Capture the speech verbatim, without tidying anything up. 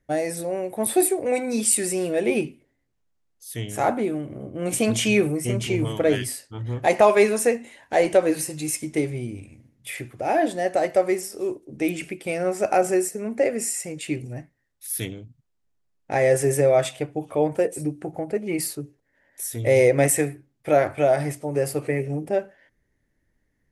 mas um, como se fosse um iniciozinho ali, Sim. sabe? Um, um incentivo, um Um incentivo empurrão, para é. isso. Aham. Aí talvez você, aí talvez você disse que teve dificuldade, né? Aí talvez o- desde pequenos, às vezes você não teve esse incentivo, né? Sim, Aí às vezes eu acho que é por conta do, por conta disso. sim. É, mas para para responder a sua pergunta